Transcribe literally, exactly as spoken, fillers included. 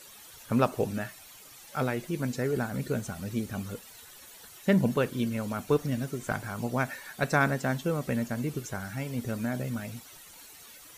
สำหรับผมนะอะไรที่มันใช้เวลาไม่เกินสามนาทีทำเถอะเช่นผมเปิดอีเมลมาปุ๊บเนี่ยนักศึกษาถามบอกว่าอาจารย์อาจารย์ช่วยมาเป็นอาจารย์ที่ปรึกษาให้ในเทอมหน้าได้ไหม